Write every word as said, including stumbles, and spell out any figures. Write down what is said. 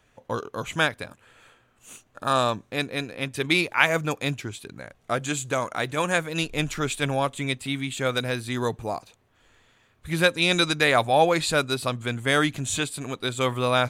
or, or SmackDown. Um, and, and, and to me, I have no interest in that. I just don't. I don't have any interest in watching a T V show that has zero plot. Because at the end of the day, I've always said this, I've been very consistent with this over the last